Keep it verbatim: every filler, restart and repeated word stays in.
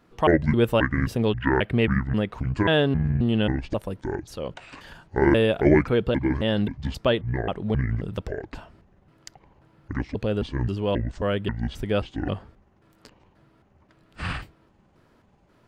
probably with like a single jack, maybe like queen ten, you know, stuff like that. So I, I like how I play the hand despite not winning the pot. I'll play this as well before I get the gusto.